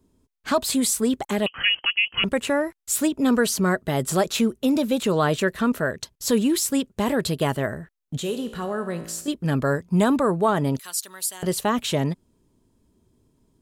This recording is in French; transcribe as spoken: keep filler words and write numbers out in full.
Helps you sleep at a temperature? Sleep Number smart beds let you individualize your comfort, so you sleep better together. J D Power ranks Sleep Number number one in customer satisfaction